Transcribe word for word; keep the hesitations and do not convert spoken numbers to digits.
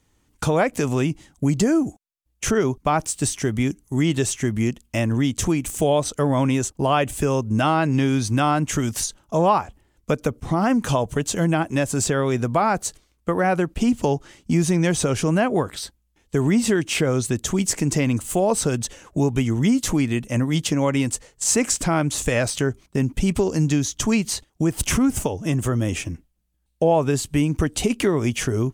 Collectively, we do. True, bots distribute, redistribute, and retweet false, erroneous, lied-filled, non-news, non-truths a lot. But the prime culprits are not necessarily the bots, but rather people using their social networks. The research shows that tweets containing falsehoods will be retweeted and reach an audience six times faster than people-induced tweets with truthful information. All this being particularly true